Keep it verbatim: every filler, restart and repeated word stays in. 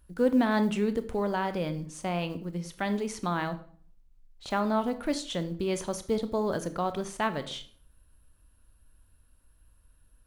The good man drew the poor lad in, saying, with his friendly smile, "Shall not a Christian be as hospitable as a godless savage?"